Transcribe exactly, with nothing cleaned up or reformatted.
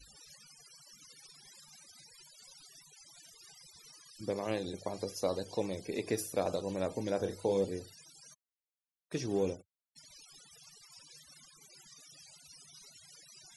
Beh, ma non è quanta strada, è come che, che strada, come la, come la percorri. Che ci vuole?